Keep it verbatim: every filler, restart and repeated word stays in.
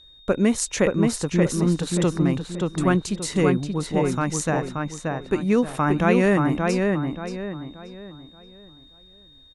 But Miss Tripp must have misunderstood me. Twenty-two was what I said. But you'll find I earn it.